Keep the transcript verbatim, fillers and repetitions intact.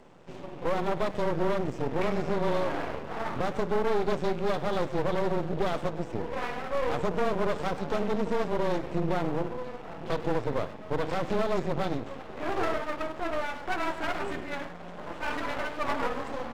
আমার বাচ্চা গোড়ান দিছে গোড়ান দিছে বাচ্চা দৌড়ে গেছে গিয়া ফেলাইছে ফেলাই দুটো আসার দিছে আসার দেওয়ার পরে খাসি টাঙ্গে দিছে পরে তিনটা আনবো সব করেছে বা পরে খাসি ফেলাইছে পানি